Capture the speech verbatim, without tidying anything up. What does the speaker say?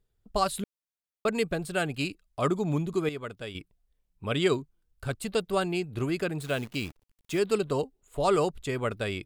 పాస్లు పవర్ని పెంచడానికి అడుగు ముందుకు వేయబడతాయి మరియు ఖచ్చితత్వాన్ని ధృవీకరించడానికి చేతులతో ఫాలో అప్ చేయబడతాయి.